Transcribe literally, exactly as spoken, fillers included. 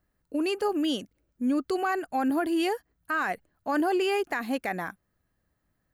ᱩᱱᱤ ᱫᱚ ᱢᱤᱫ ᱧᱩᱛᱩᱢᱟᱱ ᱚᱱᱚᱬᱦᱤᱭᱟᱹ ᱟᱨ ᱚᱱᱚᱞᱤᱭᱟᱹᱭ ᱛᱟᱦᱮᱸ ᱠᱟᱱᱟ ᱾